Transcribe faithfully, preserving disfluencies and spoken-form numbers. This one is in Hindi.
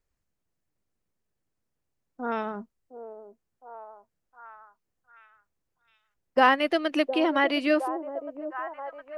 हाँ। हम्म। हाँ। हाँ। हाँ। गाने तो मतलब कि गाने तो हमारी जो मतलब कि हमारी जो